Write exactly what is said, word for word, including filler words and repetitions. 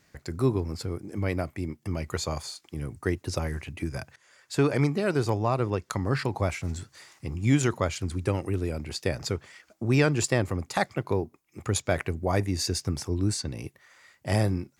to Google, and so it might not be Microsoft's, you know, great desire to do that. So, I mean, there, there's a lot of like commercial questions and user questions we don't really understand. So we understand from a technical perspective why these systems hallucinate. And